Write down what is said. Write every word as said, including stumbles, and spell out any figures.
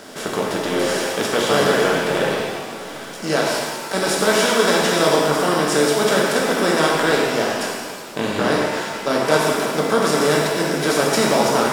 difficult to do, especially right on today. Yes, and especially with entry-level performances, which are typically not great yet, mm-hmm. right? Like that's the, the purpose of the entry, just like T-ball's not